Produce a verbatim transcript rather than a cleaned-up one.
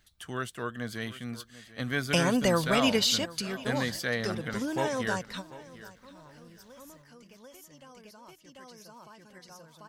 tourist organizations and visitors and they're themselves. ready to ship and, to your door. And they say, Go and I'm going to quote here.